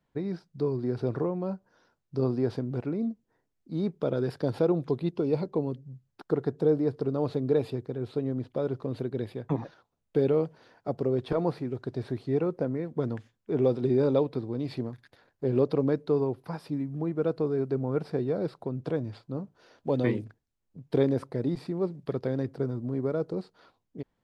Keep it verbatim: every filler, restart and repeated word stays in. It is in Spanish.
París, dos días en Roma, dos días en Berlín y para descansar un poquito, ya como creo que tres días tronamos en Grecia, que era el sueño de mis padres conocer Grecia. Pero aprovechamos y lo que te sugiero también, bueno, eh, lo de la idea del auto es buenísima. El otro método fácil y muy barato de, de moverse allá es con trenes, ¿no? Bueno, hay Sí. trenes carísimos, pero también hay trenes muy baratos.